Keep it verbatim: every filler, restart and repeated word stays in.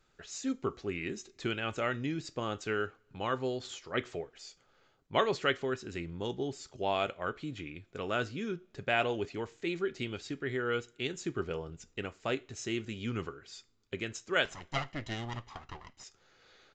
We're super pleased to announce our new sponsor, Marvel Strike Force. Marvel Strike Force is a mobile squad R P G that allows you to battle with your favorite team of superheroes and supervillains in a fight to save the universe against threats like Doctor Doom and Apocalypse.